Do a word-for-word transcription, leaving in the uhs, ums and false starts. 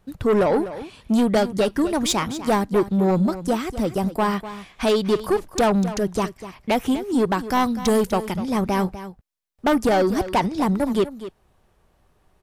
thua lỗ. Nhiều đợt giải cứu nông sản do được mùa mất giá thời gian qua hay điệp khúc trồng rồi chặt đã khiến nhiều bà con rơi vào cảnh lao đao. Bao giờ hết cảnh làm nông nghiệp?